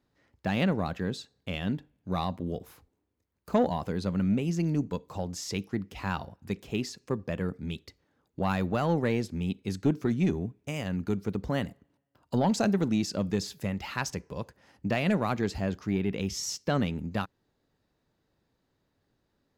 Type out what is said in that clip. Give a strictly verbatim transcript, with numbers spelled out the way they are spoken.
Diana Rogers and Rob Wolf, co-authors of an amazing new book called Sacred Cow, The Case for Better Meat, Why Well-Raised Meat is Good for You and Good for the Planet. Alongside the release of this fantastic book, Diana Rogers has created a stunning documentary